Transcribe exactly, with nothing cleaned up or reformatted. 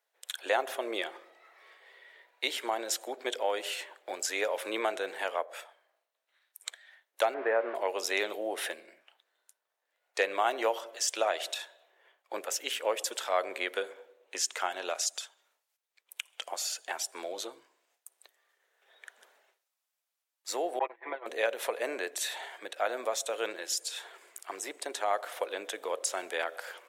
Lernt von mir. Ich meine es gut mit euch und sehe auf niemanden herab. Dann werden eure Seelen Ruhe finden. Denn mein Joch ist leicht und was ich euch zu tragen gebe, ist keine Last. Aus ersten Mose. So wurden Himmel und Erde vollendet mit allem, was darin ist. Am siebten Tag vollendete Gott sein Werk.